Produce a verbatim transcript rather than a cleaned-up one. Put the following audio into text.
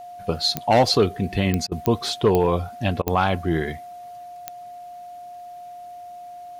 The campus also contains a bookstore and a library.